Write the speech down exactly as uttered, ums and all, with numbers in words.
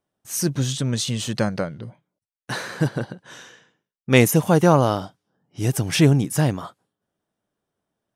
字不是这么信誓旦旦的。每次坏掉了，也总是有你在嘛。